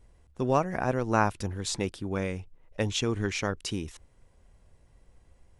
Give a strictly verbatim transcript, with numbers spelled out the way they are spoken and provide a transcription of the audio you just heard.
The water adder laughed in her snaky way and showed her sharp teeth.